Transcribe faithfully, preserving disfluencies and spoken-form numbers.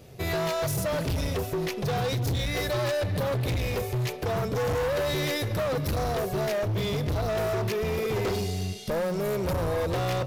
सखी जाइची रे टोकी कांदोई कथा भाबी भाबी तने नला